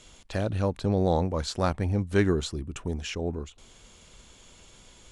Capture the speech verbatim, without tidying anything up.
Tad helped him along by slapping him vigorously between the shoulders.